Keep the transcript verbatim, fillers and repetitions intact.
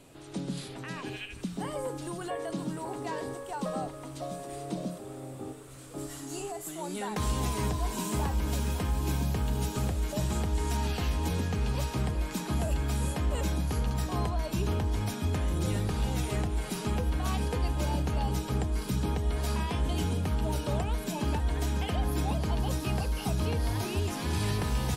Blue Laddu तो blue क्या क्या होगा? ये है स्पॉन बैग।